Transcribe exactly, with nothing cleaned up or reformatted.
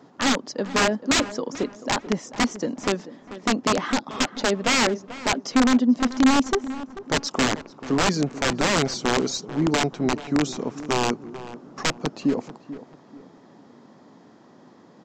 out of the light source. It's at this distance of, I think the hutch over there is about two hundred fifty meters? That's correct. The reason for doing so is we want to make use of the property of